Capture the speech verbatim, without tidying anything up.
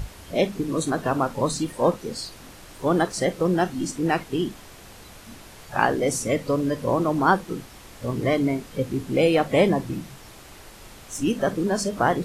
έτοιμος να καμακώσει φώκες, φώναξε τον να βγει στην ακτή. Κάλεσέ τον με το όνομά του, τον λένε επιπλέει απέναντι. Ζήτα του να σε πάρει